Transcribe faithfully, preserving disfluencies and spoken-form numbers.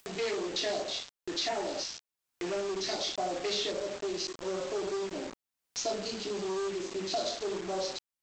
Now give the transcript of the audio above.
the veil of the church, the chalice, is only touched by a bishop, a priest, or a full demon. Some deacons and leaders can touch full of most